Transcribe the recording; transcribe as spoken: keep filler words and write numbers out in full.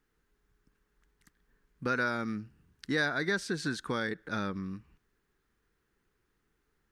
But um, yeah, I guess this is quite um,